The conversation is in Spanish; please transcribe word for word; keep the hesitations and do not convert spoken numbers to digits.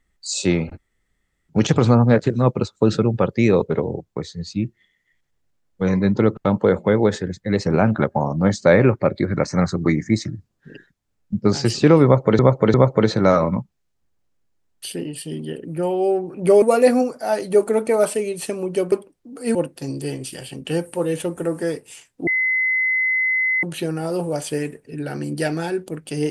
Sí. Muchas personas van a decir, no, pero eso fue solo un partido, pero pues en sí, pues, dentro del campo de juego es el- él es el ancla. Cuando no está él, los partidos de la Arsenal son muy difíciles. Entonces, Así yo lo veo es. más por eso, más por eso, más por ese lado, ¿no? Sí, sí, ye- yo, yo igual es un, ah, yo creo que va a seguirse mucho por, y por tendencias, entonces por eso creo que opcionados va a ser Lamine Yamal, porque